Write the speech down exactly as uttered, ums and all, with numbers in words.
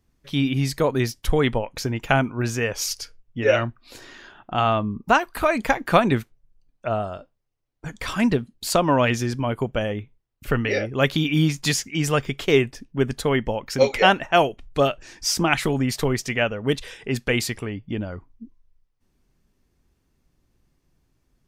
he he's got this toy box and he can't resist. You yeah. know, um, that kind kind of uh, that kind of summarizes Michael Bay for me. Yeah. Like he he's just he's like a kid with a toy box and okay. he can't help but smash all these toys together, which is basically, you know.